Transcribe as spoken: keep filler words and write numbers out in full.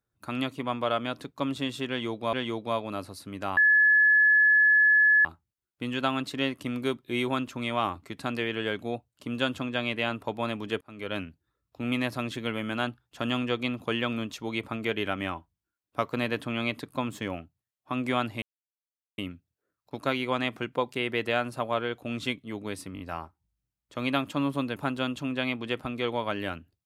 강력히 반발하며 특검 실시를 요구하고 나섰습니다. 민주당은 칠일 긴급 의원 총회와 규탄대회를 열고 김 전 청장에 대한 법원의 무죄 판결은 국민의 상식을 외면한 전형적인 권력 눈치보기 판결이라며 박근혜 대통령의 특검 수용, 황교안 해임, 국가기관의 불법 개입에 대한 사과를 공식 요구했습니다. 정의당 천호선 대판 전 청장의 무죄 판결과 관련